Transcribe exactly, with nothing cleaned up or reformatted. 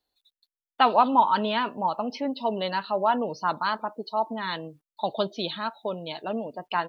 แต่ว่าหมออันเนี้ย หมอต้องชื่นชมเลยนะคะว่า หนูสามารถรับผิดชอบงานของคน สี่ห้า คนเนี่ย แล้วหนูจัดการ